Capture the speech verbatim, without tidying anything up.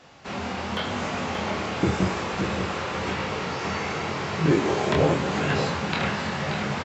Big old one.